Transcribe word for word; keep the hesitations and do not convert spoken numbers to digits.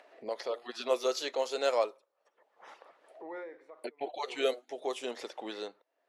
Donc c'est la cuisine asiatique en général. Ouais, Et pourquoi exactement, tu aimes, ouais. pourquoi tu aimes cette cuisine?